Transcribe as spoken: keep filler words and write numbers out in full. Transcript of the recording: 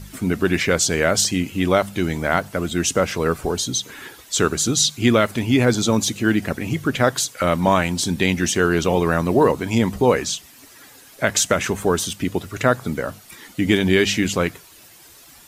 from the British S A S. He he left doing that. That was their Special Air Forces services. He left, and he has his own security company. He protects uh, mines in dangerous areas all around the world, and he employs ex-Special Forces people to protect them there. You get into issues like